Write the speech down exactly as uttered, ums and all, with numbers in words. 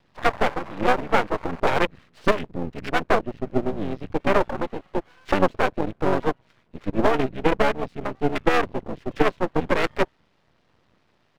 Capodillo è arrivato a contare sei punti di vantaggio sui bolognesi, che però, come detto, sono stati a riposo. I Finioli di Verbania si mantiene terzo con successo col break